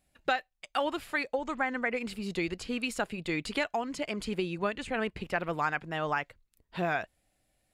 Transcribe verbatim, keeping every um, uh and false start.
But all the free, all the random radio interviews you do, the T V stuff you do, to get onto M T V, you weren't just randomly picked out of a lineup and they were like, her.